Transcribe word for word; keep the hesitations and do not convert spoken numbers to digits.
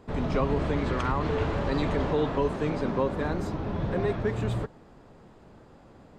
You can juggle things around, and you can hold both things in both hands and make pictures for